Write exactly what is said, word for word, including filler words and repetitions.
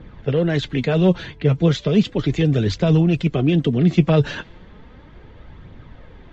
Perón ha explicado que ha puesto a disposición del Estado un equipamiento municipal